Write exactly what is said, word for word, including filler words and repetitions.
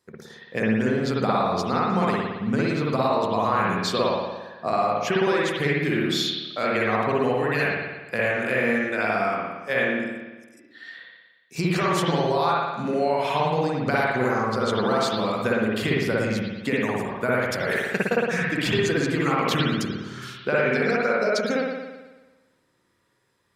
and millions of dollars, not money, millions of dollars behind it. So uh, Triple H paid dues. Again, I'll put him over again. And, and, uh, and he comes from a lot more humbling backgrounds as a wrestler than the kids that he's getting over. That I can tell you. The kids that he's given opportunity to. That I can tell you. That, that, that's a good...